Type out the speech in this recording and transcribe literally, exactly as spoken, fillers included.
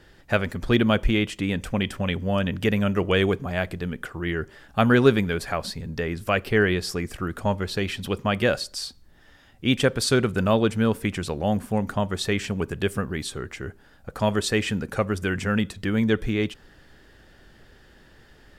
Having completed my P H D in twenty twenty-one and getting underway with my academic career, I'm reliving those halcyon days vicariously through conversations with my guests. Each episode of The Knowledge Mill features a long-form conversation with a different researcher, a conversation that covers their journey to doing their P H D.